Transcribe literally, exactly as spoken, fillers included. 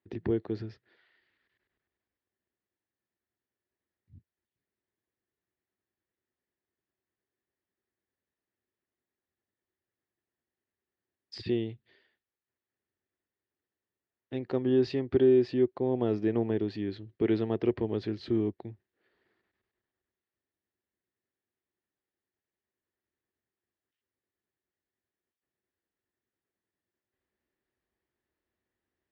tipo de cosas. Sí, en cambio yo siempre he sido como más de números y eso, por eso me atrapó más el sudoku.